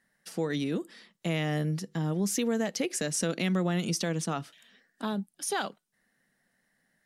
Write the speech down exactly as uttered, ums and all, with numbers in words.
for you, and uh, we'll see where that takes us. So Amber, why don't you start us off? Um, so